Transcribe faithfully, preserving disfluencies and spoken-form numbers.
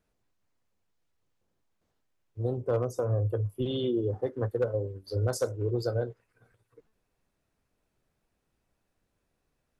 ان انت مثلا كان في حكمه كده او زي المثل بيقولوا زمان.